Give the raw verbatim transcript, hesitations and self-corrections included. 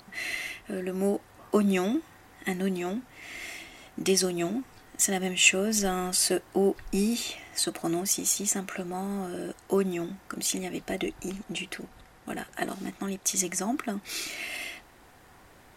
Euh, le mot oignon, un oignon, des oignons, c'est la même chose, hein. Ce O I se prononce ici simplement euh, oignon, comme s'il n'y avait pas de I du tout. Voilà, alors maintenant les petits exemples.